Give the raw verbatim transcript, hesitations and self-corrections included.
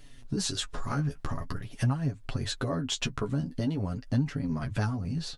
This is private property, and I have placed guards to prevent anyone entering my valleys.